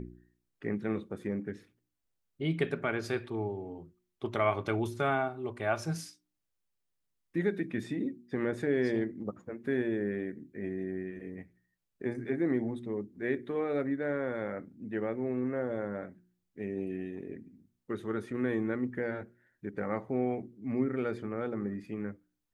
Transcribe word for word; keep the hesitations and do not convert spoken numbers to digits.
que entren los pacientes. ¿Y qué te parece tu, tu trabajo? ¿Te gusta lo que haces? Fíjate que sí, se me hace Sí. bastante, eh, es, es de mi gusto. De toda la vida llevado una, eh, pues ahora sí, una dinámica de trabajo muy relacionada a la medicina.